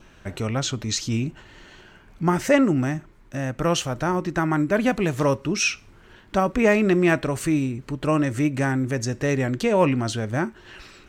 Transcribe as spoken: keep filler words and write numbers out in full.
κιόλας ότι ισχύει. Μαθαίνουμε ε, πρόσφατα ότι τα μανιτάρια πλευρότους, τα οποία είναι μια τροφή που τρώνε vegan, vegetarian και όλοι μας βέβαια,